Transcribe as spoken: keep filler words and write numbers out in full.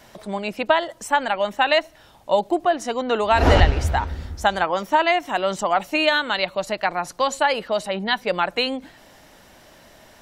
municipal, Sandra González ocupa el segundo lugar de la lista. Sandra González, Alonso García, María José Carrascosa y José Ignacio Martín